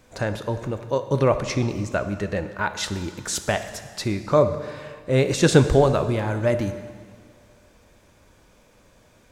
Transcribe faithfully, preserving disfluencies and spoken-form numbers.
times open up other opportunities that we didn't actually expect to come. It's just important that we are ready.